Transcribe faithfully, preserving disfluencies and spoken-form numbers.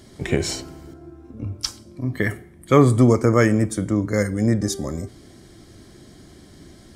in case. Okay. Just do whatever you need to do, guy. We need this money.